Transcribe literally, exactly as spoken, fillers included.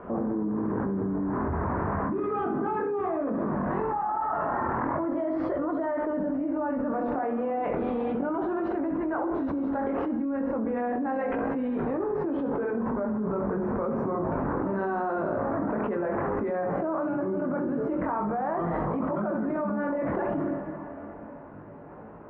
Tudzież może sobie to zwizualizować fajnie i no możemy się więcej nauczyć niż tak jak siedzimy sobie na lekcji. Ja myślę, że to jest bardzo dobry sposób na takie lekcje. Są one na pewno bardzo ciekawe i pokazują nam jak ta historia